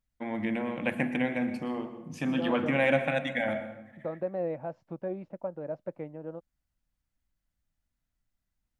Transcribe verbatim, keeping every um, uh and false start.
Como que no, la gente no enganchó, siendo que ¿Y igual tiene dónde, una gran fanática. dónde me dejas? ¿Tú te viste cuando eras pequeño? Yo no.